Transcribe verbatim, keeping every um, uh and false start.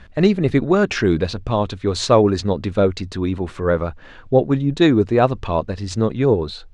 And even if it were true that a part of your soul is not devoted to evil forever, what will you do with the other part that is not yours?